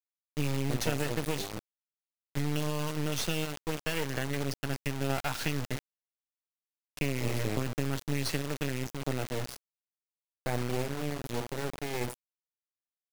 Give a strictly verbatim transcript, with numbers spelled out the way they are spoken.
y muchas veces pues no, no se dan cuenta del daño que le están haciendo a gente que uh-huh. puede tener más muy en serio lo que le dicen con la voz. También yo creo que